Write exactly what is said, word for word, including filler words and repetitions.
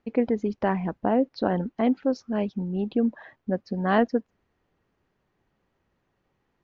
entwickelte sich daher bald zu einem einflussreichen Medium nationalsozialistischer